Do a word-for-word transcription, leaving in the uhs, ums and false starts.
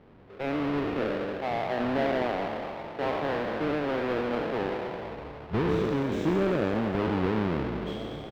This is C N N Radio News.